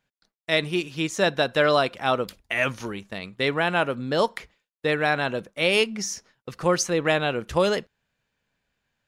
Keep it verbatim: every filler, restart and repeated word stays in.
And he, he said that they're like out of everything. They ran out of milk. They ran out of eggs. Of course, they ran out of toilet.